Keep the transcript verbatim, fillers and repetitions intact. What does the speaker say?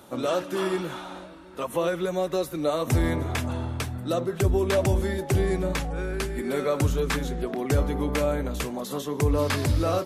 Λατίνα, τραβάει βλέμματα στην Αθήνα. Λάμπει πιο πολύ από βιτρίνα. Γυναίκα που σε θύσει πιο πολύ από την κοκαίνα. Σώμα σαν σοκολάτι.